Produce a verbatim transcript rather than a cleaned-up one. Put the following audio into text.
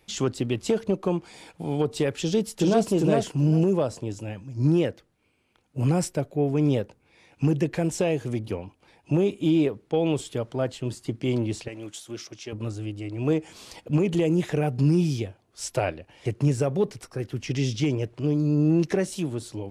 Вот тебе техникум, вот тебе общежитие, ты нас не знаешь, мы вас не знаем. Нет, у нас такого нет. Мы до конца их ведем. Мы и полностью оплачиваем стипендию, если они учатся в высшем учебном заведении. Мы, мы для них родные стали. Это не забота, так сказать, учреждение, это ну, некрасивое слово.